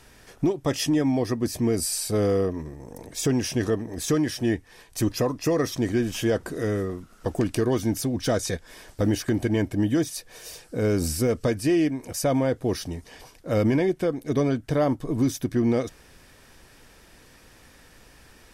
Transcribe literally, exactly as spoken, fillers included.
Ну, пачнем, можа быць, мы з э, сённяшняга, сённяшняй ці ўчорашняй, гледзячы, як э, паколькі розніца ў часе паміж кантынентамі ёсць, э, з падзеі самай апошняй. Э, менавіта Дональд Трамп выступіў на